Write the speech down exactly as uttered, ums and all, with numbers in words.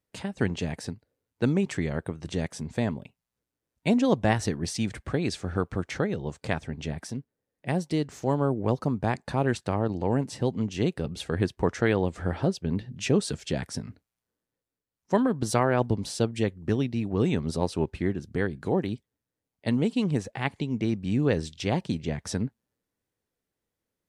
Katherine Jackson, the matriarch of the Jackson family. Angela Bassett received praise for her portrayal of Katherine Jackson, as did former Welcome Back Kotter star Lawrence Hilton Jacobs for his portrayal of her husband, Joseph Jackson. Former Bizarre Album subject Billy D. Williams also appeared as Berry Gordy, and making his acting debut as Jackie Jackson